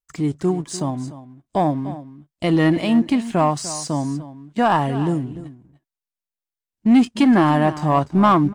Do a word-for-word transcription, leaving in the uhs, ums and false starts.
Skrytord som om eller en enkel fras som jag är lugn. Nyckeln är att ha ett mantra